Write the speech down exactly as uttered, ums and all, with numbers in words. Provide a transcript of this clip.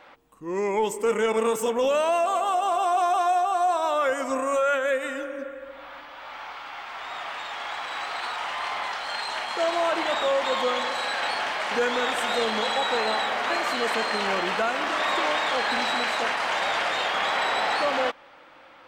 'Cause the rivers of light rain.どうもありがとうございます。デンマルスゾーンのオペラ天使の作品より大熱唱をお送りしました。どうも。